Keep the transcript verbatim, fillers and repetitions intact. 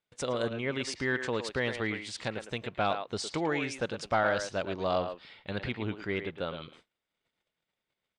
It's a, a nearly spiritual experience where you just kind of think about the stories that inspire us, that we love, and the people who created them.